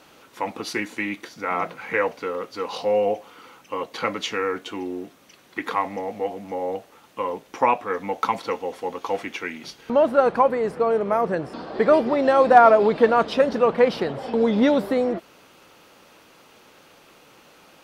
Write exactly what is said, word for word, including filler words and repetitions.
from Pacific that help the, the whole uh, temperature to become more, more, more uh, proper, more comfortable for the coffee trees. Most of the coffee is going to the mountains. Because we know that we cannot change locations, we're using